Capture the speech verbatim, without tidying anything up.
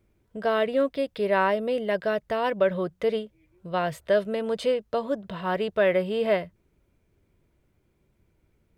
गाड़ियों के किराए में लगातार बढ़ोत्तरी वास्तव में मुझे बहुत भारी पड़ रही है।